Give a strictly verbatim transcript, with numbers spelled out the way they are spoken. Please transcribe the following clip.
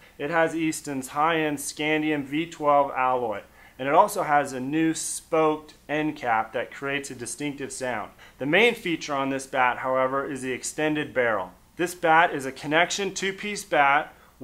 It has Easton's high-end scandium V twelve alloy, and it also has a new spoked end cap that creates a distinctive sound. The main feature on this bat, however, is the extended barrel. This bat is a connection two-piece bat